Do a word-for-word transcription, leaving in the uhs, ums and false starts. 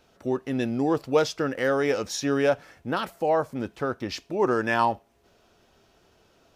port in the northwestern area of Syria, not far from the Turkish border. Now,